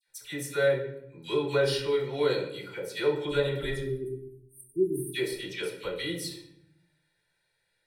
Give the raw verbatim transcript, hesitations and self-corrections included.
Царь был большой воин и хотел куда ни придет. Здесь сейчас побить